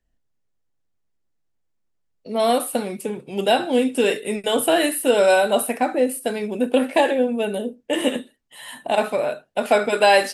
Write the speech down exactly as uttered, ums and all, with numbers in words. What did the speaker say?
Nossa, muito, muda muito. E não só isso, a nossa cabeça também muda pra caramba, né? A, fa- a faculdade.